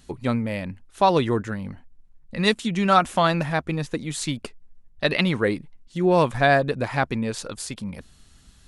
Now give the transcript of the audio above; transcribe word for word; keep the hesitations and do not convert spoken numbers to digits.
young man, follow your dream. And if you do not find the happiness that you seek, at any rate, you will have had the happiness of seeking it.